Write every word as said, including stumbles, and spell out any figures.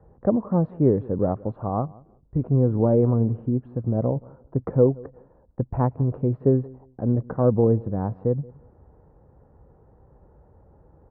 "Come across here," said Raffles Haw, picking his way among the heaps of metal, the coke, the packing cases, and the carboys of acid.